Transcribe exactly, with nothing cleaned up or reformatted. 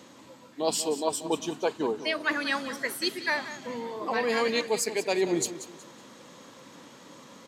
nosso, nosso motivo está aqui hoje. Tem alguma reunião específica? Vamos me reunir com a Secretaria Municipal.